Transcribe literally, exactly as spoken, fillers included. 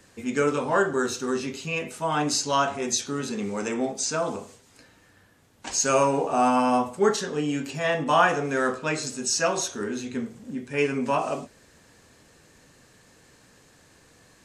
If you go to the hardware stores, you can't find slot head screws anymore. They won't sell them. So uh, fortunately you can buy them. There are places that sell screws. You can you pay them